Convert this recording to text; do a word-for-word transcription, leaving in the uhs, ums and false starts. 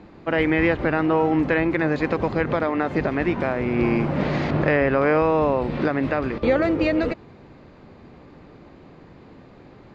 hora y media esperando un tren que necesito coger para una cita médica y eh, lo veo lamentable. Yo lo entiendo que